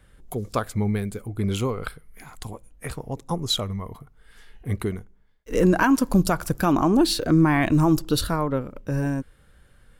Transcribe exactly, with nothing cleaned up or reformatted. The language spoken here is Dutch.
contactmomenten, ook in de zorg, ja, toch echt wel wat anders zouden mogen en kunnen. Een aantal contacten kan anders, maar een hand op de schouder, uh,